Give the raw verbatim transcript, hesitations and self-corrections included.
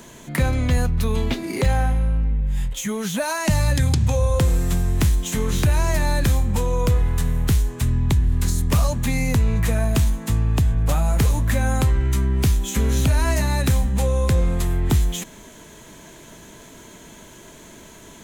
комету я. Чужая любовь, чужая любовь, спалпинка по рукам. Чужая любовь.